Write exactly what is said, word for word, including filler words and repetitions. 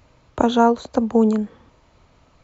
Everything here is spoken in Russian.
пожалуйста бунин